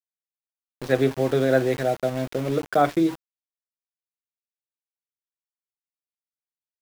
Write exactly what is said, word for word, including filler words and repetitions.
जैसे अभी फ़ोटो वगैरह देख रहा था मैं, तो मतलब काफ़ी